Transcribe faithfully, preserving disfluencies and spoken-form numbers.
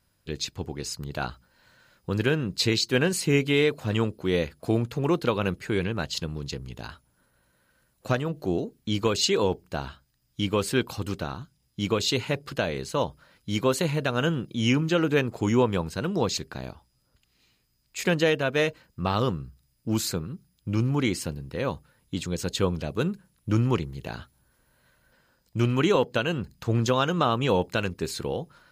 짚어보겠습니다. 오늘은 제시되는 세 개의 관용구에 공통으로 들어가는 표현을 맞히는 문제입니다. 관용구 이것이 없다, 이것을 거두다, 이것이 해프다에서 이것에 해당하는 이음절로 된 고유어 명사는 무엇일까요? 출연자의 답에 마음, 웃음, 눈물이 있었는데요. 이 중에서 정답은 눈물입니다. 눈물이 없다는 동정하는 마음이 없다는 뜻으로